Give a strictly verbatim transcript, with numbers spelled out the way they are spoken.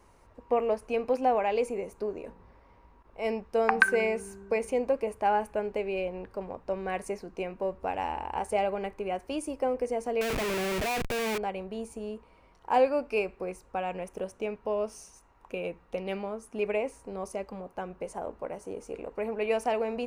por los tiempos laborales y de estudio. Entonces, pues siento que está bastante bien como tomarse su tiempo para hacer alguna actividad física, aunque sea salir a caminar un rato, andar en bici, algo que pues para nuestros tiempos que tenemos libres no sea como tan pesado, por así decirlo. Por ejemplo, yo salgo en bici